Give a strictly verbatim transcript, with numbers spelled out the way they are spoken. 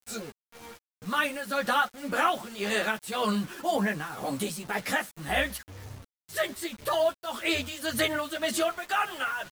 Meine Soldaten brauchen ihre Rationen. Ohne Nahrung, die sie bei Kräften hält, sind sie tot, noch ehe diese sinnlose Mission begonnen hat.